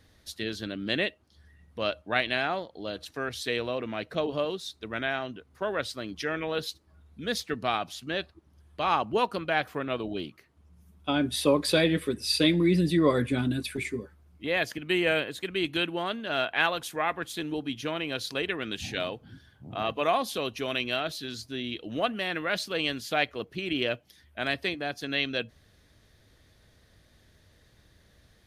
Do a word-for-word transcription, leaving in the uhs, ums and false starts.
is in a minute. But right now, let's first say hello to my co-host, the renowned pro wrestling journalist, Mister Bob Smith. Bob, welcome back for another week. I'm so excited for the same reasons you are, John. That's for sure. Yeah, it's gonna be a it's gonna be a good one. Uh, Alex Robertson will be joining us later in the show, uh, but also joining us is the One Man Wrestling Encyclopedia, and I think that's a name that